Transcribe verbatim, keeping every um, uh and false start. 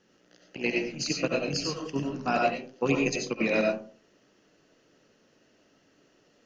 El edificio Paradiso Tun Mare hoy es propiedad